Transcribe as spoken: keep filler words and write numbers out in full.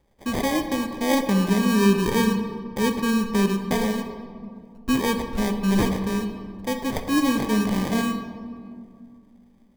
To serve in service on January the eighth, eighteen thirty-seven, B H Pratt Ministry, Doctor Stevenson and M.